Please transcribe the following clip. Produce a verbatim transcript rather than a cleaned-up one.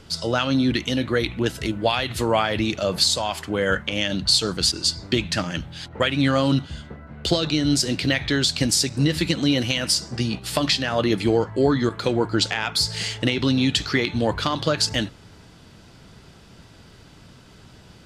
allowing you to integrate with a wide variety of software and services, big time. Writing your own plugins and connectors can significantly enhance the functionality of your or your coworkers' apps, enabling you to create more complex and